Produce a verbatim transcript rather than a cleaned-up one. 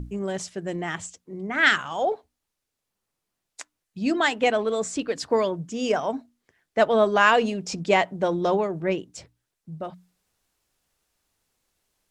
list for the nest now, you might get a little secret squirrel deal that will allow you to get the lower rate before